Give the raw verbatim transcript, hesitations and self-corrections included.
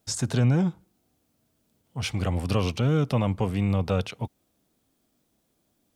z cytryny, osiem gramów drożdży, to nam powinno dać